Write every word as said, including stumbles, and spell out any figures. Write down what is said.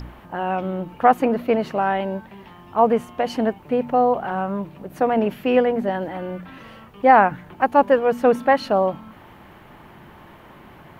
um, crossing the finish line, all these passionate people um, with so many feelings, and, and yeah, I thought it was so special.